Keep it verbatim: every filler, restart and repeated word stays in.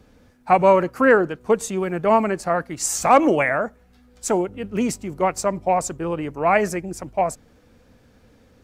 How about a career that puts you in a dominance hierarchy somewhere, so at least you've got some possibility of rising, some possibility